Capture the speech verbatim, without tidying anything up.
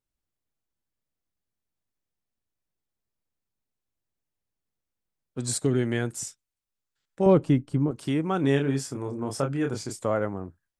Os descobrimentos. Pô, que, que, ma- que maneiro isso. Não, não sabia dessa história, mano.